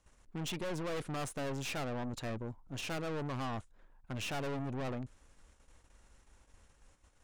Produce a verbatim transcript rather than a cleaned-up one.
When she goes away from us there is a shadow on the table, a shadow on the hearth, and a shadow in the dwelling.